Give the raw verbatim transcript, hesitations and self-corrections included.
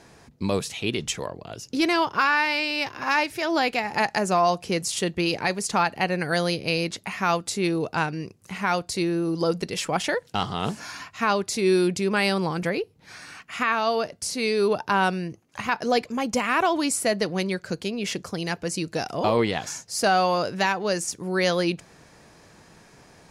most hated chore was. You know, I I feel like a, as all kids should be, I was taught at an early age how to um how to load the dishwasher, uh-huh, how to do my own laundry, how to um how like my dad always said that when you're cooking, you should clean up as you go. Oh yes. So that was really